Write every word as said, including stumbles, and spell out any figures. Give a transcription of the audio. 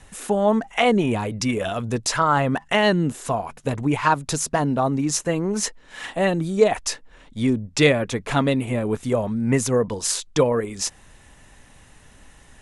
form any idea of the time and thought that we have to spend on these things, and yet you dare to come in here with your miserable stories.